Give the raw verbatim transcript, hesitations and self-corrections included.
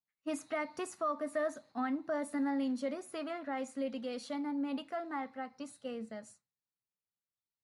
His practice focuses on personal injury, civil rights litigation, and medical malpractice cases.